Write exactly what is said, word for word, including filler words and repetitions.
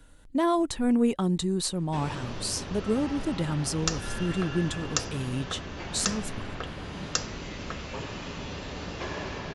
Now turn we unto Sir Marhaus, that rode with a damsel of thirty winter of age, southward.